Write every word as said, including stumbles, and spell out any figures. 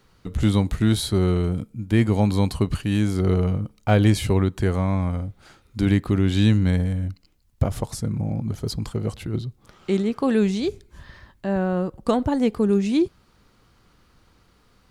De plus en plus, euh, des grandes entreprises euh, allaient sur le terrain euh, de l'écologie, mais pas forcément de façon très vertueuse. Et l'écologie, euh, quand on parle d'écologie,